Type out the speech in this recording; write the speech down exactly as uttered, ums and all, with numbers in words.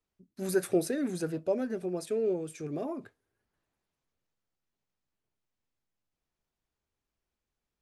Vous êtes français, vous avez pas mal d'informations sur le Maroc.